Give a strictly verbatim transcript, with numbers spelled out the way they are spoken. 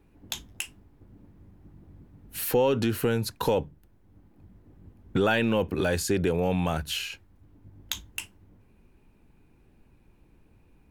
four different cup line up like say they wan match.